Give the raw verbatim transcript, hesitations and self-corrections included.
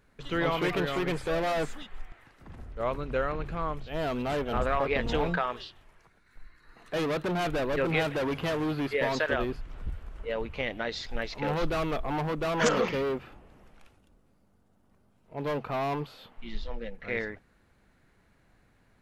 Three on me, three can stay alive. They're all in, they're all in comms. Damn, not even. Oh, they're all getting two in comms. Hey, let them have that. Let Yo, them get, have that. We can't lose these yeah, spawns for these. Yeah, we can't. Nice, nice kill. I'm gonna hold down the. I'm gonna hold down on the cave. Hold on comms. Jesus, I'm getting carried.